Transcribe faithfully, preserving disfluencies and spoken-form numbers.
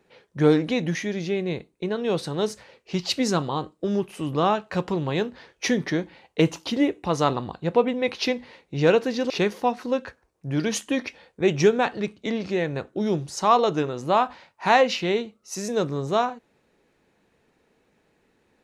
gölge düşüreceğine inanıyorsanız hiçbir zaman umutsuzluğa kapılmayın. Çünkü etkili pazarlama yapabilmek için yaratıcılık, şeffaflık, dürüstlük ve cömertlik ilkelerine uyum sağladığınızda her şey sizin adınıza